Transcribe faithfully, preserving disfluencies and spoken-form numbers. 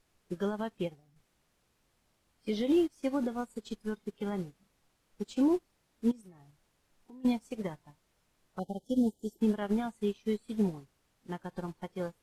Глава первая. Тяжелее всего давался четвертый километр. Почему? Не знаю. У меня всегда так. По противности с ним равнялся еще и седьмой, на котором хотелось